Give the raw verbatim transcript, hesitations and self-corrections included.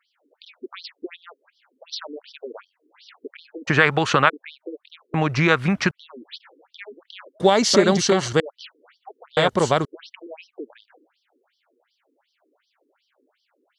Jair Bolsonaro, no dia vinte. Quais serão seus vetos? Vai aprovar o